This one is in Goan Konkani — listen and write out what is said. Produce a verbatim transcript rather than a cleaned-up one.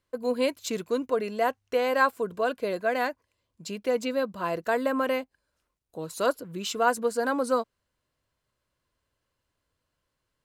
गुहेंत शिरकून पडिल्ल्या तेरा फुटबॉल खेळगड्यांक जितेजिवे भायर काडले मरे. कसोच विश्वास बसना म्हजो.